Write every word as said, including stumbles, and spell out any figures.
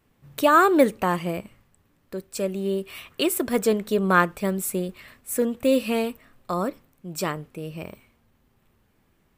क्या मिलता है? तो चलिए इस भजन के माध्यम से सुनते हैं और जानते हैं।